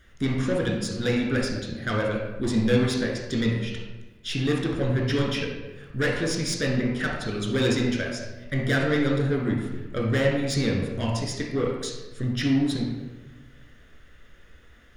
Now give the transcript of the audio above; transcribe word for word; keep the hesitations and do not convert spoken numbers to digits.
The improvidence of Lady Blessington, however, was in no respect diminished. She lived upon her jointure, recklessly spending capital as well as interest, and gathering under her roof a rare museum of artistic works, from jewels and